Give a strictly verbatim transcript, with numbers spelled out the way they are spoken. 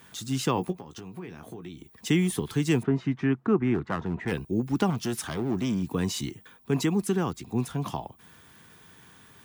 其绩效不保证未来获利，且与所推荐分析之个别有价证券无不当之财务利益关系。本节目资料仅供参考。